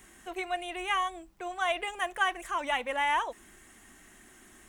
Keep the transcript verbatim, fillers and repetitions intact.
ดูพิมพ์วันนี้หรือยังรู้ไหมเรื่องนั้นกลายเป็นข่าวใหญ่ไปแล้ว